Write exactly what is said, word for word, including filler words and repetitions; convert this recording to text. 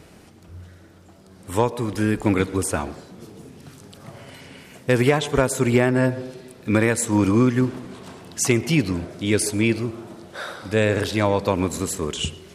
Voto de congratulação. A diáspora açoriana merece o orgulho, sentido e assumido da região autónoma dos Açores.